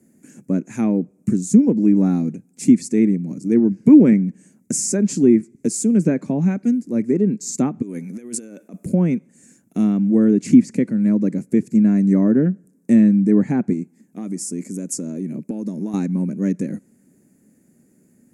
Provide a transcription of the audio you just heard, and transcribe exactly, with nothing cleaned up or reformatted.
but how presumably loud Chief Stadium was. They were booing essentially as soon as that call happened. Like, they didn't stop booing. There was a, a point um, where the Chiefs kicker nailed like a fifty-nine yarder, and they were happy, obviously, because that's a, you know, ball don't lie moment right there.